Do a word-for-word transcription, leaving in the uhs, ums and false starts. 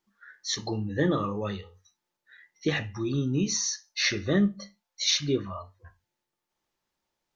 seg umdan ɣer wayeḍ, tiḥebbuyin-is cbant ticlibaḍ.